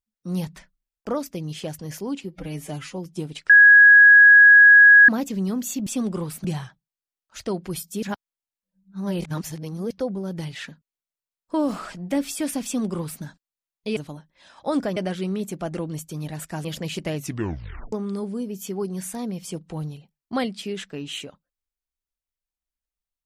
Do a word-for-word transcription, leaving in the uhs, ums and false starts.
Нет, просто несчастный случай произошел с девочкой. Мать в нем всем грустя, что упустила. Лэри нам соединилась, что было дальше. Ох, да все совсем грустно. Я Он, конечно, даже имейте подробности не рассказывал. Конечно, считает себя умным, но вы ведь сегодня сами все поняли. Мальчишка еще.